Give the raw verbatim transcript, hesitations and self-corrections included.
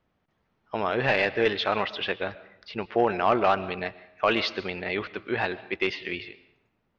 Oma ühe ja tõelise armastusega sinu poolne allaandmine ja alistumine juhtub ühel või teisel viisil.